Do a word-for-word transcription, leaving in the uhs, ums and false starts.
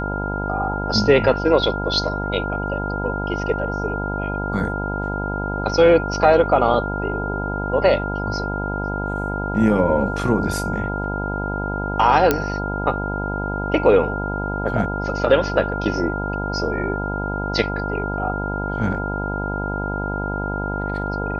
生活のちょっとした変化みたいなところを気づけたりするので、はい、なんかそういう使えるかなっていうので、結構する。いやー、プロですね。ああ、まあ、結構よ、なんか、はい、さ、されますなんか気づい、そういうチェックっていうか、はい、そういう